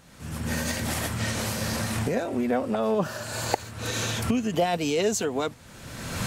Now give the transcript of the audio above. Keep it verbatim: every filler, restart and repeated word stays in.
Yeah, we don't know who the daddy is or what